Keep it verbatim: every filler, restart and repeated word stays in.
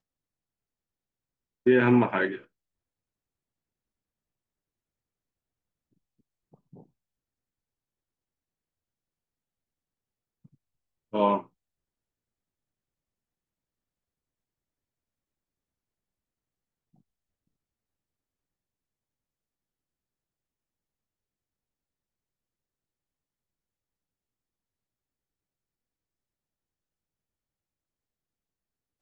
دي اهم حاجه. اه.